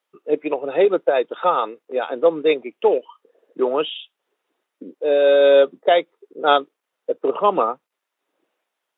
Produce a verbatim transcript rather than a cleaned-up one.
heb je nog een hele tijd te gaan. Ja, en dan denk ik toch, jongens, uh, kijk naar het programma.